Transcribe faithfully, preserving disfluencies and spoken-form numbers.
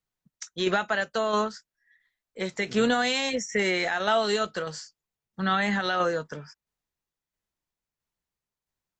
y va para todos, este, que uno es eh, al lado de otros, uno es al lado de otros.